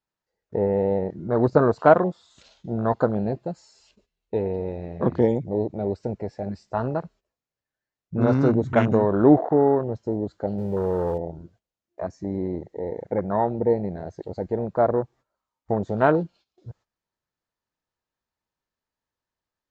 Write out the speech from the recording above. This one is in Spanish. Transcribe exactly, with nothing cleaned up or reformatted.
Eh, me gustan los carros, no camionetas. Eh, Ok. me, me gustan que sean estándar. No estoy Mm, ujú. buscando lujo, no estoy buscando así eh, renombre ni nada así. O sea, quiero un carro funcional,